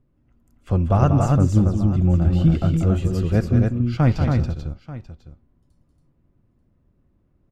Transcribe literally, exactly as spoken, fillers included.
Von Badens Versuch, die Monarchie als solche zu retten, scheiterte.